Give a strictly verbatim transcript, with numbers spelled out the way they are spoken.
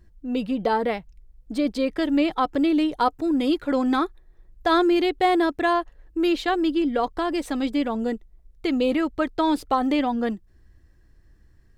मिगी डर ऐ जे जेकर में अपने लेई आपूं नेईं खड़ोन्नां तां मेरे भैनां भ्रा म्हेशा मिगी लौह्का गै समझदे रौह्ङन ते मेरे उप्पर धौंस पांदे रौह्ङन।